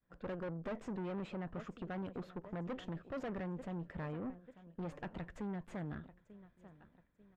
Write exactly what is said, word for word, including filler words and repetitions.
którego decydujemy się na poszukiwanie usług medycznych poza granicami kraju, jest atrakcyjna cena.